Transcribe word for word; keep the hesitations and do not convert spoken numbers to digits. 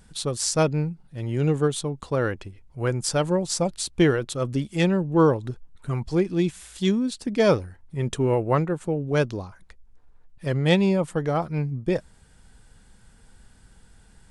of sudden and universal clarity, when several such spirits of the inner world completely fuse together into a wonderful wedlock, and many a forgotten bit